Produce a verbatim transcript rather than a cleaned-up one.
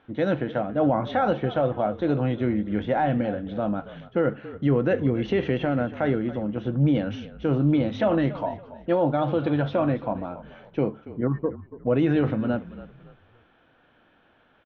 顶尖的学校，但往下的学校的话，这个东西就有些暧昧了，你知道吗？就是有的有一些学校呢，它有一种就是免就是免校内考，因为我刚刚说的这个叫校内考嘛，就比如说我的意思就是什么呢？